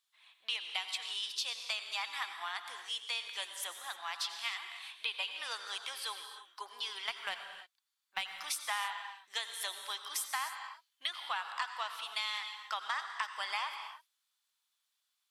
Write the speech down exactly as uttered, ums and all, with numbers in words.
Điểm đáng chú ý, trên tem nhãn hàng hóa thường ghi tên gần giống hàng hóa chính hãng để đánh lừa người tiêu dùng cũng như lách luật. Bánh Custard gần giống với Custard, nước khoáng Aquafina có mác Aqualab.